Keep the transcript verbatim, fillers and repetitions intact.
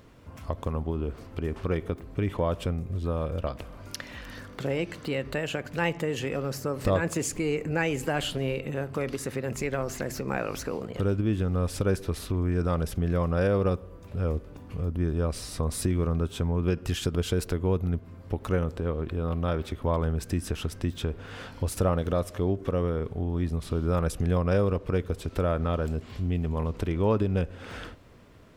ako nam bude prije projekat prihvaćen za rad? Projekt je težak, najteži, odnosno financijski najizdašniji koji bi se financirao sredstvima Europske unije. Predviđena sredstva su jedanaest milijuna eura. Evo, ja sam siguran da ćemo u dvije tisuće dvadeset šeste. godini pokrenuti evo, jedan od najvećih vala investicija što se tiče od strane gradske uprave u iznosu od jedanaest milijuna eura. Projekat će trajati naredne minimalno tri godine.